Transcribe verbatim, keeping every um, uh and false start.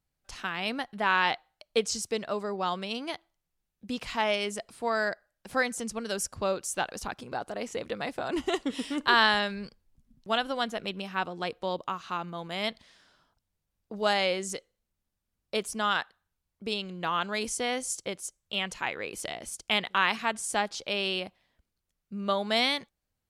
time that it's just been overwhelming because for, for instance, one of those quotes that I was talking about that I saved in my phone, um, one of the ones that made me have a light bulb aha moment was it's not being non-racist, it's anti-racist. And I had such a moment